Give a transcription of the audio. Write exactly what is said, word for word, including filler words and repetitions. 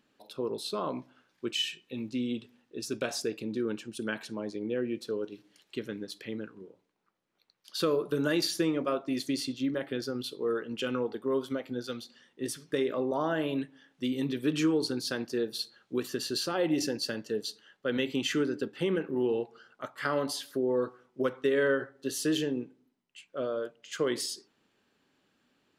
total sum, which indeed is the best they can do in terms of maximizing their utility given this payment rule. So the nice thing about these V C G mechanisms, or in general the Groves mechanisms, is they align the individual's incentives with the society's incentives by making sure that the payment rule accounts for what their decision uh, choice